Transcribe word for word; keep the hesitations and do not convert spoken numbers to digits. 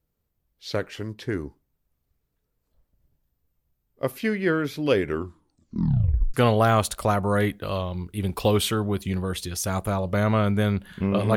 Section two. A few years later, going to allow us to collaborate um, even closer with the University of South Alabama, and then, mm-hmm. uh, like